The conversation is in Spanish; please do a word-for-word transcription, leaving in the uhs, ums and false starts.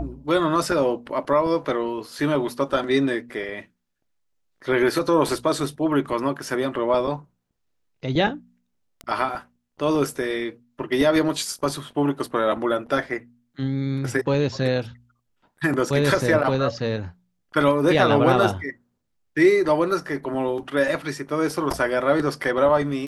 Bueno, no se lo aplaudo, pero sí me gustó también de que regresó a todos los espacios públicos, ¿no? Que se habían robado. ¿Ella? Ajá, todo este, porque ya había muchos espacios públicos para el ambulantaje. Mm, Sí, puede ser, los puede quitó hacia ser, la puede brava. ser. Pero Sí, a deja, la lo bueno es brava. que, sí, lo bueno es que como refres y todo eso los agarraba y los quebraba ahí